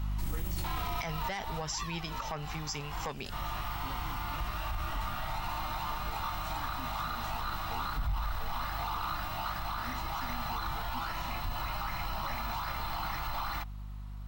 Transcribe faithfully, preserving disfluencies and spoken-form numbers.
And that was really confusing for me.